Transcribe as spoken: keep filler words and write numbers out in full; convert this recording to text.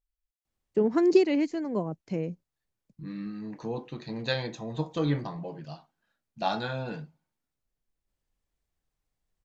좀 환기를 해주는 것 같아. 음, 그것도 굉장히 정석적인 방법이다. 나는